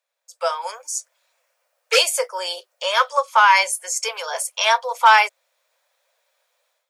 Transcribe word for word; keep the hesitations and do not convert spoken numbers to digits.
bones, basically amplifies the stimulus, amplifies